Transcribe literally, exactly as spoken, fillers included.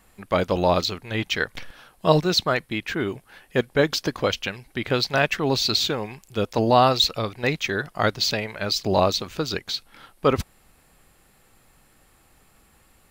by the laws of nature. While this might be true, it begs the question because naturalists assume that the laws of nature are the same as the laws of physics. But of